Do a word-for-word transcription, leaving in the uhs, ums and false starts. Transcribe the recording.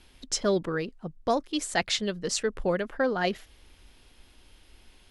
Tilbury, a bulky section of this report of her life